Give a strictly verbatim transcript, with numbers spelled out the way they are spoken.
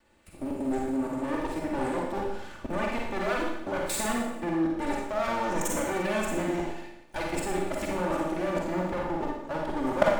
normal definido del auto, no hay que esperar la acción del, del Estado, de la Secretaría de Finanzas, hay que ser, así como las autoridades, tenemos que autodialogar